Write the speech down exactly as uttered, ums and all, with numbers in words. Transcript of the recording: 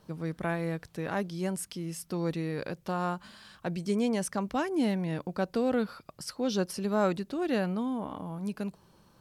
проекты, агентские истории. Это объединения с компаниями, у которых схожая целевая аудитория, но не конкурентная.